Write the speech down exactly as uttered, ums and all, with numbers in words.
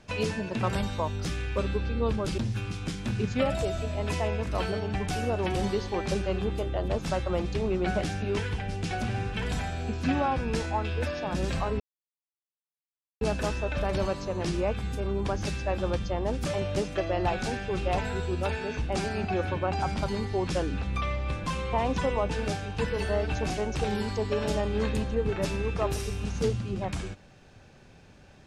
is in the comment box for booking or more. If you are facing any kind of problem in booking a room in this hotel, then you can tell us by commenting. We will help you. If you are new on this channel or you have not subscribed our channel yet, then you must subscribe our channel and press the bell icon so that you do not miss any video of our upcoming hotel. Thanks for watching the video till the end. So friends, will meet again in a new video with a new property. Be safe, be happy.